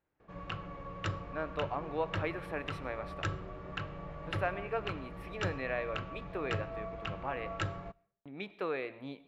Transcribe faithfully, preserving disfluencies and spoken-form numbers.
なんと暗号は解読されてしまいました。そしてアメリカ軍に次の狙いはミッドウェーだということがバレ、ミッドウェーに